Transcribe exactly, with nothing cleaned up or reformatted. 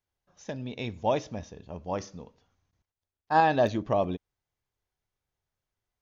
send me a voice message, a voice note. And as you probably